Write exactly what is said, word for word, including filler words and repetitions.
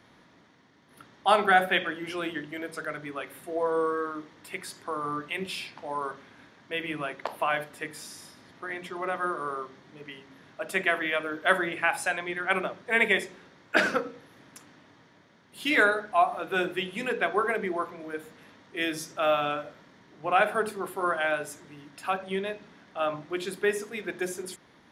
On graph paper, usually your units are going to be like four ticks per inch, or maybe like five ticks per inch or whatever, or maybe a tick every other every half centimeter. I don't know. In any case, here uh, the the unit that we're going to be working with is uh, what I've heard to refer as the Tut unit, um, which is basically the distance